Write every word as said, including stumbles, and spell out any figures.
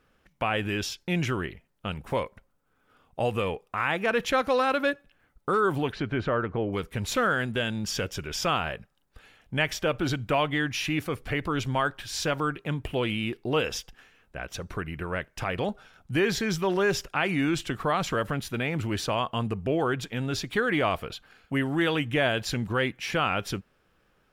by this injury, unquote. Although I got a chuckle out of it, Irv looks at this article with concern, then sets it aside. Next up is a dog-eared sheaf of papers marked Severed Employee List. That's a pretty direct title. This is the list I used to cross-reference the names we saw on the boards in the security office. We really get some great shots of